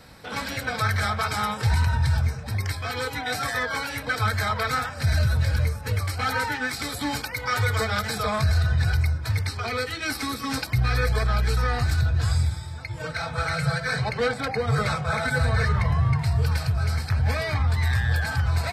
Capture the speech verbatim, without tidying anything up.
Operation